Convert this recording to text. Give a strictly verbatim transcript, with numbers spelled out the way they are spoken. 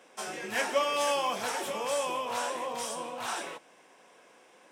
نگاه تو